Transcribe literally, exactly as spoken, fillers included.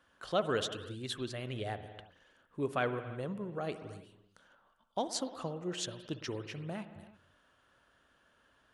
Cleverest of these was Annie Abbott, who, if I remember rightly, also called herself the Georgia Magnet.